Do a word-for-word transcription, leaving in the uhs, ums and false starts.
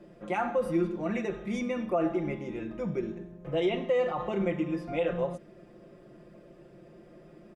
Campus used only the premium quality material to build. The entire upper material is made up of